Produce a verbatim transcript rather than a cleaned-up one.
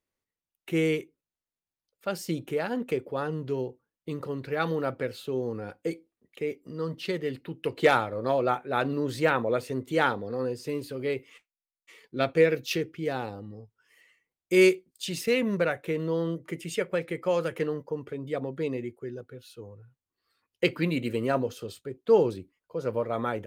che fa sì che anche quando incontriamo una persona e che non c'è del tutto chiaro, no, la la annusiamo, la sentiamo, no, nel senso che la percepiamo e ci sembra che non che ci sia qualche cosa che non comprendiamo bene di quella persona e quindi diveniamo sospettosi. Cosa vorrà mai